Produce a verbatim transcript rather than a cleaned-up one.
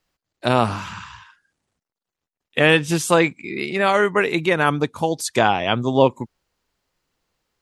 Uh, and it's just like, you know, everybody, again, I'm the Colts guy. I'm the local